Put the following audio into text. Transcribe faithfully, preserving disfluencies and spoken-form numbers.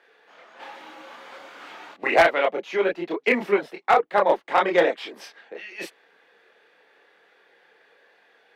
We have an opportunity to influence the outcome of coming elections.